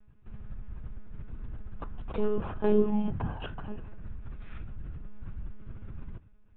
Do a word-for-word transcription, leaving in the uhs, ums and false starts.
Триумфальная башня.